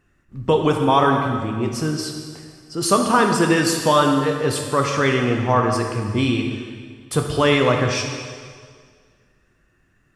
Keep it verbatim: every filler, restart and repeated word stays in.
but with modern conveniences. So sometimes it is fun, as frustrating and hard as it can be, to play like a sh